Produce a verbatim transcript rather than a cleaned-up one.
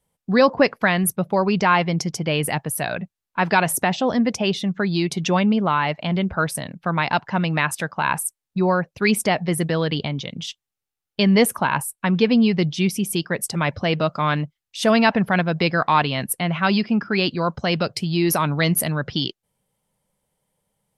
Real quick, friends, before we dive into today's episode, I've got a special invitation for you to join me live and in person for my upcoming masterclass, Your Three-Step Visibility Engine. In this class, I'm giving you the juicy secrets to my playbook on showing up in front of a bigger audience and how you can create your playbook to use on rinse and repeat.